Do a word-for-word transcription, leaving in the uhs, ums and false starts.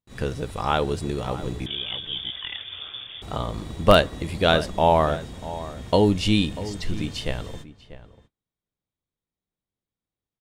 because if I was new, I wouldn't be. Um, but if you guys are O Gs to the channel,